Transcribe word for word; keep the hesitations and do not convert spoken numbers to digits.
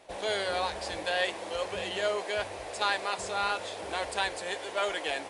Very relaxing day, a little bit of yoga, Thai massage, now time to hit the road again.